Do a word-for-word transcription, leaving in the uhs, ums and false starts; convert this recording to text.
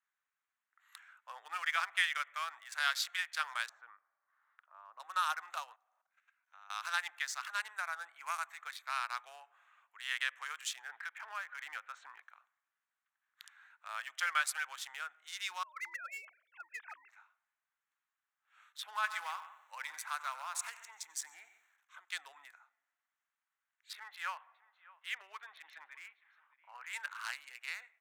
어, 오늘 우리가 함께 읽었던 이사야 십일 장 말씀, 어, 너무나 아름다운 어, 하나님께서 하나님 나라는 이와 같을 것이다 라고 우리에게 보여주시는 그 평화의 그림이 어떻습니까? 어, 육 절 말씀을 보시면 이리와 어린 양이 함께 삽니다. 송아지와 어린 사자와 살찐 짐승이 함께 놉니다. 심지어 이 모든 짐승들이 어린 아이에게